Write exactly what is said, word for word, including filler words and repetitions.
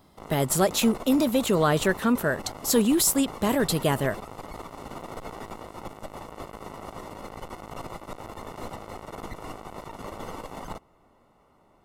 Beds let you individualize your comfort, so you sleep better together.